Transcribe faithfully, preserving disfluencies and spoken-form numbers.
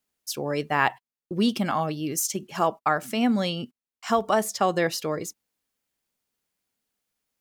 story that we can all use to help our family, help us tell their stories.